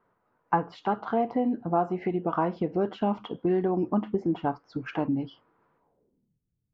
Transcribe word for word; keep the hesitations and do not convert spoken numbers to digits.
Als Stadträtin war sie für die Bereiche Wirtschaft, Bildung und Wissenschaft zuständig.